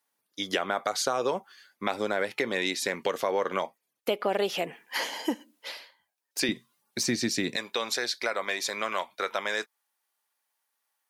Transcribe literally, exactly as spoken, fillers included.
Y ya me ha pasado más de una vez que me dicen, por favor, no. Te corrigen. Sí, sí, sí, sí. Entonces, claro, me dicen, no, no, trátame de